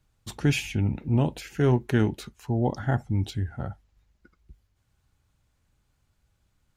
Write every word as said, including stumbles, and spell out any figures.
Christian not to feel guilt for what happened to her.